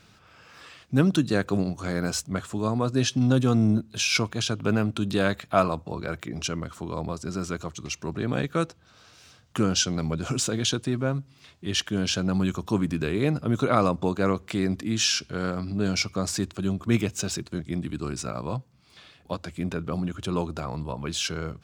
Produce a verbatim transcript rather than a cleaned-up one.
Nem tudják a munkahelyen ezt megfogalmazni, és nagyon sok esetben nem tudják állampolgárként sem megfogalmazni az ezzel kapcsolatos problémáikat, különösen nem Magyarország esetében, és különösen nem mondjuk a Covid idején, amikor állampolgárokként is nagyon sokan szét vagyunk, még egyszer szét vagyunk individualizálva, a tekintetben mondjuk, hogyha lockdown van, vagyis